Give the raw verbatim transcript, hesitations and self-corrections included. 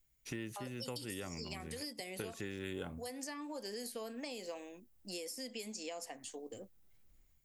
其实其实都是一样的东西，呃、就是等于说，其实一样。文章或者是说内容也是编辑要产出的。